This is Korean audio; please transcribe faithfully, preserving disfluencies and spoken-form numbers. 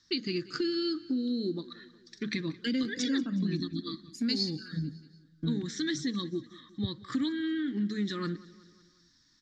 이 되게 크고 막 이렇게 막 때려 던지는 때려박는 스매시. 어, 음. 어 스매싱하고 막 그런 운동인 줄 알았는데